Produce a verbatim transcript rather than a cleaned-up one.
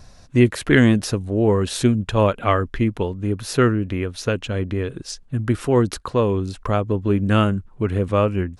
The experience of war soon taught our people the absurdity of such ideas, and before its close probably none would have uttered